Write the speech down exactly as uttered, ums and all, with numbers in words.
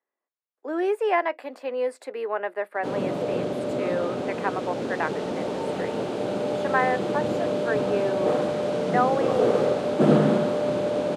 Louisiana continues to be one of the friendliest states to the chemical production industry. Shemaya, a question for you, knowing